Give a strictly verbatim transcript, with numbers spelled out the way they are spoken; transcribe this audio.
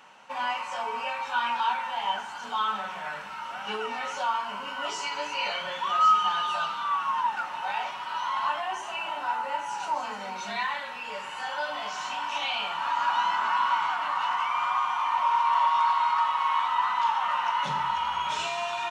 Tonight, so we are trying our best to honor her, doing her song, and we wish she was here, but no, she's not, so, right? I'm going to sing in my best tone. She's trying to be as southern as she can.